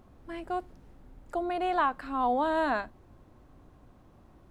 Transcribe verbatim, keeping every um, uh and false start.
ไม่ก็ก็ไม่ได้รักเขาอะ